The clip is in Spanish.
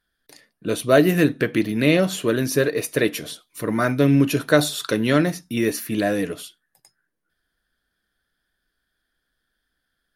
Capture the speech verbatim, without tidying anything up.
Los valles del Prepirineo suelen ser estrechos, formando en muchos casos cañones y desfiladeros.